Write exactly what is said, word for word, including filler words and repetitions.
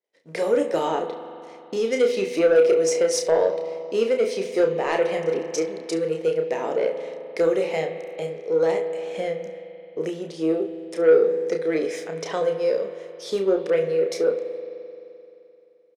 Go to God. Even if you feel like it was his fault, even if you feel mad at him that he didn't do anything about it, go to him and let him lead you through the grief. I'm telling you, he will bring you to a